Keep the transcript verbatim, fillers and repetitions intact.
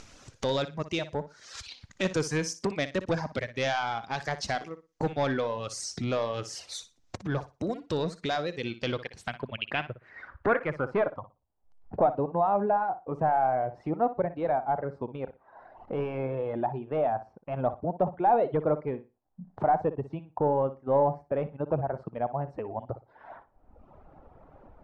todo al mismo tiempo. Entonces tu mente pues aprende a, a cachar como los, los, los puntos clave de, de lo que te están comunicando. Porque eso es cierto. Cuando uno habla, o sea, si uno aprendiera a resumir eh, las ideas en los puntos clave, yo creo que frases de cinco, dos, tres minutos las resumiramos en segundos.